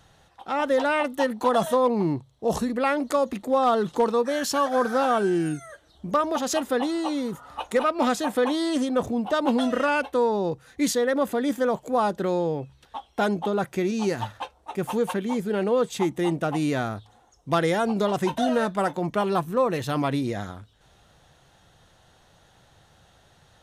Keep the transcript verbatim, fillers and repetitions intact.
Adelante el corazón, ojiblanca o picual, cordobesa o gordal. Vamos a ser feliz, que vamos a ser feliz y nos juntamos un rato y seremos felices los cuatro. Tanto las quería, que fue feliz una noche y treinta días, vareando la aceituna para comprar las flores a María.